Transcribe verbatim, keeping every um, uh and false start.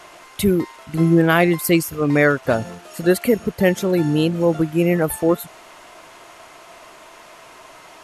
to the United States of America. So this could potentially mean we'll be getting a force